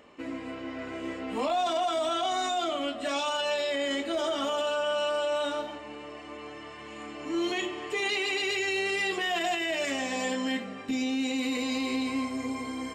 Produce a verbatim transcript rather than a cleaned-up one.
हो जाएगा, मिट्टी में मिट्टी